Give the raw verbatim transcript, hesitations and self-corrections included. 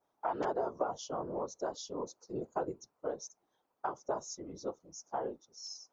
Another version was that she was clinically depressed after a series of miscarriages.